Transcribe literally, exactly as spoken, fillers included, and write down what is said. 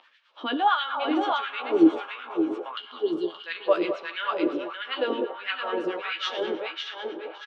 حالا امنیت جلوی با اطمینان. Hello, we have a reservation.